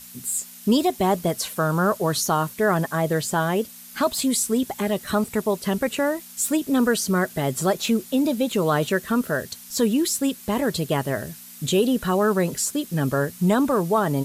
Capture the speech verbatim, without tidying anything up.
Need a bed that's firmer or softer on either side? Helps you sleep at a comfortable temperature? Sleep Number smart beds let you individualize your comfort, so you sleep better together. J D Power ranks Sleep Number number one in